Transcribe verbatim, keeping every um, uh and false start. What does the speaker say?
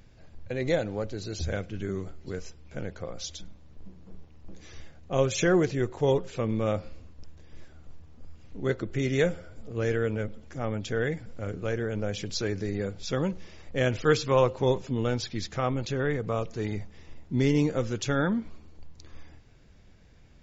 And again, what does this have to do with Pentecost? I'll share with you a quote from uh, Wikipedia later in the commentary, uh, later in, I should say, the uh, sermon. And first of all, a quote from Lenski's commentary about the meaning of the term.